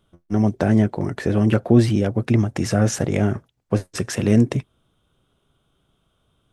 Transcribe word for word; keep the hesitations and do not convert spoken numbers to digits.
una montaña con acceso a un jacuzzi y agua climatizada estaría pues excelente.